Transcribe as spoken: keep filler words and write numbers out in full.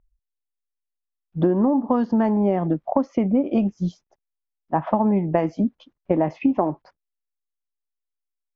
De nombreuses manières de procéder existent. La formule basique est la suivante.